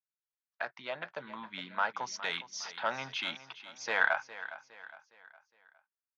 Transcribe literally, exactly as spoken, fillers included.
At the end of the movie, Michael states, tongue-in-cheek, Sarah.